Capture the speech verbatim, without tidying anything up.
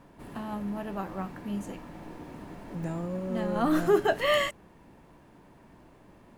Um, what about rock music? No. No.